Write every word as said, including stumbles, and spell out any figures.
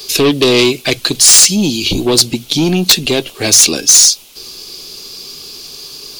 Third day, I could see he was beginning to get restless.